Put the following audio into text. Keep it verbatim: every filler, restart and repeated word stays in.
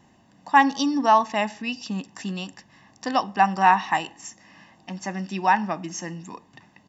Kwan In Welfare Free Clinic Telok Blangah Heights and Seventy One Robinson Road